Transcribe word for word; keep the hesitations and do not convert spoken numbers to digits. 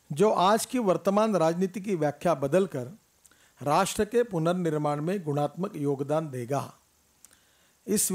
जो आज की वर्तमान राजनीति की व्याख्या बदलकर राष्ट्र के पुनर्निर्माण में गुणात्मक योगदान देगा। इस